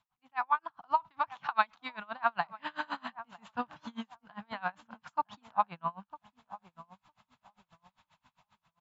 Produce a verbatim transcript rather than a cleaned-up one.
it's like one a lot of people cut my queue, you know, then I'm like I'm like so pissed. I mean I was so, so pissed off, you know, so pissed off, you know, so pissed off, you know.